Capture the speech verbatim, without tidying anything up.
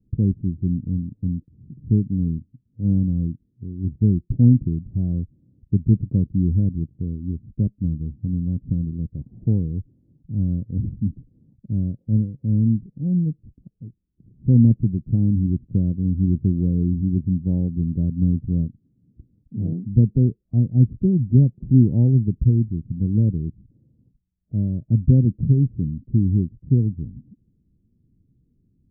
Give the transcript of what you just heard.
places, and, and, and certainly, Anne, I, it was very pointed how the difficulty you had with uh, your stepmother. I mean, that sounded like a horror, uh, and, uh, and and and so much of the time he was traveling, he was away, he was involved in God knows what. Uh, mm-hmm. But there, I, I still get through all of the pages and the letters uh, a dedication to his children.